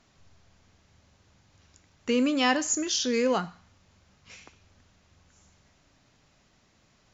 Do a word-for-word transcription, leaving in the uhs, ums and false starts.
ты меня рассмешила